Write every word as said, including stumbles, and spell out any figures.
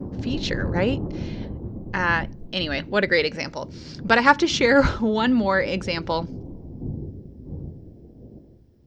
feature, right? Uh, anyway, what a great example. But I have to share one more example